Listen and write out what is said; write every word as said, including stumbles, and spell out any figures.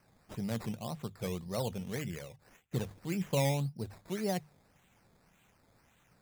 To mention offer code Relevant Radio, get a free phone with free access